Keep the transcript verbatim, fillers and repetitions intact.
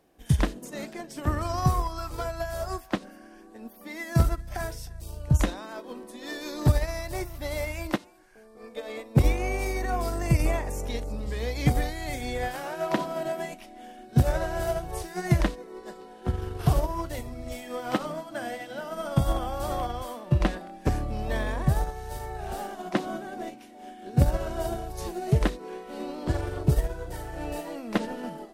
Take control of my love and feel the passion, 'cause I will do anything. Girl, you need only ask it, baby. I don't wanna make love to you, holding you all night long. Now I wanna make love to you, and I will not let go.